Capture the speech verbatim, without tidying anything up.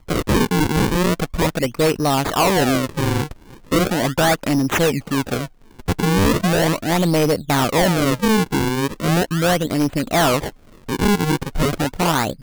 At a great loss already, thinking of dark and uncertain future. More animated by only more than anything else, personal pride.